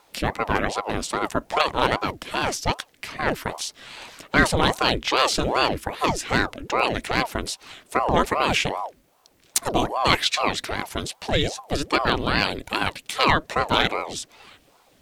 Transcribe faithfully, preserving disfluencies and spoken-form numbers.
Jupiter is administrated for putting on a fantastic conference. I also want to thank Jason Lynn for his help during the conference. For more information about next year's conference, please visit them online at care providers